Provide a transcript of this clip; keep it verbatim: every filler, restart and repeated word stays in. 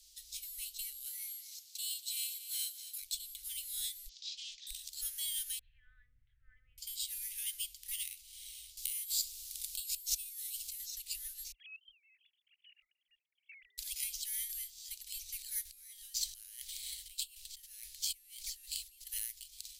to make it was D J Love fourteen twenty-one. She commented on my channel and wanted me to show her how I made the printer. As you can see, like, there's like kind of a like I started with like a piece of cardboard that was flat. I taped the back to it so it could be the back.